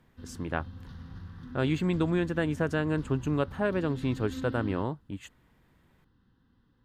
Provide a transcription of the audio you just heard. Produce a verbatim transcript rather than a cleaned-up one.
했습니다. 어, 유시민 노무현재단 이사장은 존중과 타협의 정신이 절실하다며 이